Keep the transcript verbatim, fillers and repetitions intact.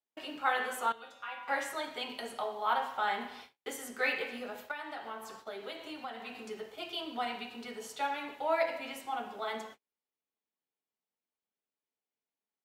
part of the song, which I personally think is a lot of fun. This is great if you have a friend that wants to play with you. One of you can do the picking, one of you can do the strumming, or if you just want to blend